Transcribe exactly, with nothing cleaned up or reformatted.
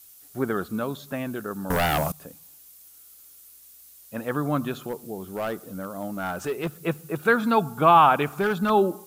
where there is no standard of morality, and everyone just what, what was right in their own eyes. If, if, if there's no God, if there's no